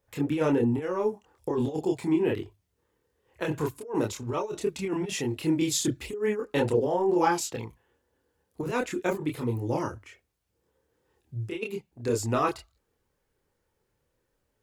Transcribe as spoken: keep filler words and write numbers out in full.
can be on a narrow or local community, and performance relative to your mission can be superior and long-lasting without you ever becoming large. Big does not